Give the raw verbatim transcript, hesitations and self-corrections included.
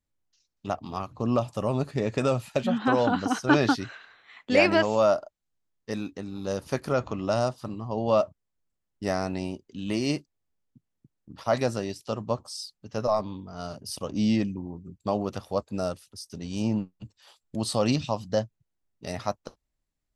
لا، مع كل احترامك هي كده ما فيهاش احترام، بس ماشي. ليه يعني بس؟ هو ال- الفكرة كلها في ان هو، يعني ليه حاجة زي ستاربكس بتدعم آه، إسرائيل وبتموت إخواتنا الفلسطينيين، وصريحة في ده. يعني حتى